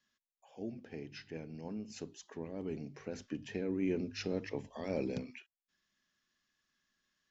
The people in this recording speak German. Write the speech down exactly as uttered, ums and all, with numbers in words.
Homepage der Non-Subscribing Presbyterian Church of Ireland